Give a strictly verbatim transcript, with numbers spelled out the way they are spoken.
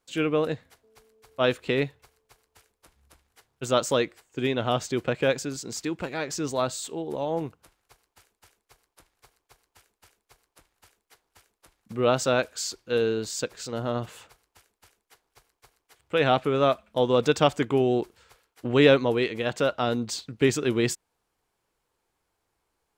durability? five K. Because that's like three and a half steel pickaxes, and steel pickaxes last so long. Brass axe is six and a half. Pretty happy with that, although I did have to go way out my way to get it, and basically waste